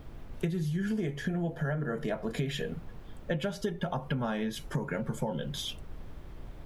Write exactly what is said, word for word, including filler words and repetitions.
It is usually a tunable parameter of the application, adjusted to optimize program performance.